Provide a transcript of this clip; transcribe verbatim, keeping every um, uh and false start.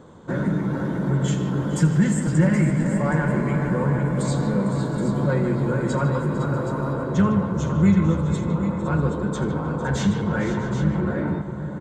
Which, to this day, finally grown-ups will play you plays. I love it. John really loved this one. I loved it too. And she played, and she played.